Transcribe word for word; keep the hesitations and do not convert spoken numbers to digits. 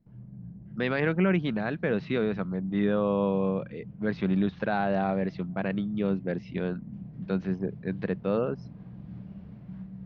Me imagino que el original, pero sí, obvio, se han vendido eh, versión ilustrada, versión para niños, versión... Entonces, eh, entre todos.